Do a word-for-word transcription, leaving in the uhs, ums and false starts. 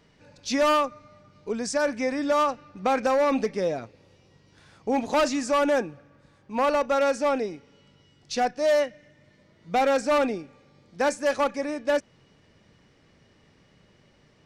چیا و لسر گریلا بردوام دکه و مخواجی زانن مالا برزانی چته برزانی دست خاکری دست